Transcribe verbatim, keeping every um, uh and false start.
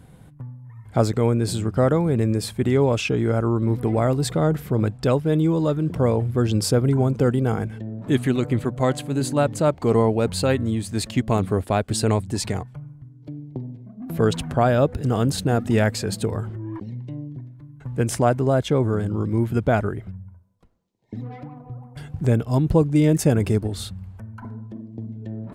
How's it going? This is Ricardo, and in this video I'll show you how to remove the wireless card from a Dell Venue eleven Pro version seventy-one thirty-nine. If you're looking for parts for this laptop, go to our website and use this coupon for a five percent off discount. First, pry up and unsnap the access door. Then slide the latch over and remove the battery. Then unplug the antenna cables.